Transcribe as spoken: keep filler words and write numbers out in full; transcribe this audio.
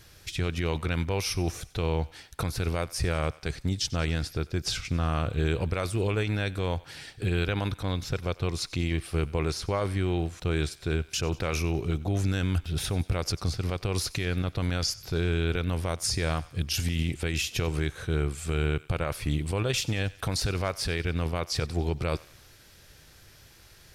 Jeśli chodzi o Gręboszów, to konserwacja techniczna i estetyczna obrazu olejnego, remont konserwatorski w Bolesławiu, to jest przy ołtarzu głównym, są prace konserwatorskie, natomiast renowacja drzwi wejściowych w parafii w Oleśnie, konserwacja i renowacja dwóch obrazów